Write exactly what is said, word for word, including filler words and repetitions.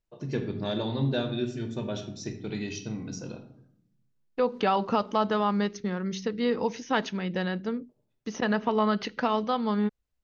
Avukatlık yapıyordun. Hala ona mı devam ediyorsun yoksa başka bir sektöre geçtin mi mesela? Yok ya avukatlığa devam etmiyorum. İşte bir ofis açmayı denedim. Bir sene falan açık kaldı ama